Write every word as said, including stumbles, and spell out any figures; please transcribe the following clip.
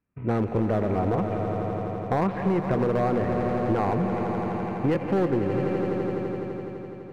நாம் கொண்டாடலாமா? ஆசிரிய தமிழரான நாம் எப்போது